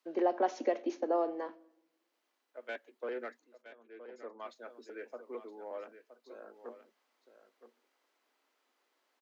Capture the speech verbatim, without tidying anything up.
della classica artista donna. Vabbè, che poi un artista Vabbè, non deve conformarsi, un artista deve fare quello che vuole. Cioè,